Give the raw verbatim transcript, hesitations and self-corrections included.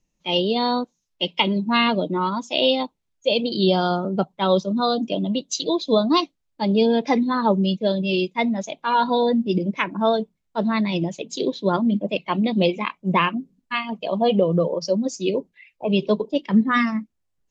cái ờ, cái cành hoa của nó sẽ dễ bị ờ, gập đầu xuống hơn, kiểu nó bị chĩu xuống ấy. Còn như thân hoa hồng bình thường thì thân nó sẽ to hơn thì đứng thẳng hơn, còn hoa này nó sẽ chĩu xuống, mình có thể cắm được mấy dạng dáng hoa kiểu hơi đổ đổ xuống một xíu, tại vì tôi cũng thích cắm hoa.